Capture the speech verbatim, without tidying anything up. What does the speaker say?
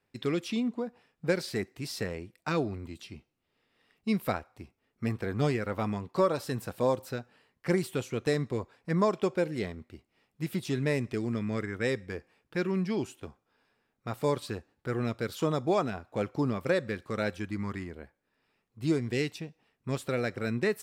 capitolo cinque, versetti sei a undici. Infatti, mentre noi eravamo ancora senza forza, Cristo a suo tempo è morto per gli empi. Difficilmente uno morirebbe per un giusto, ma forse per una persona buona qualcuno avrebbe il coraggio di morire. Dio invece mostra la grandezza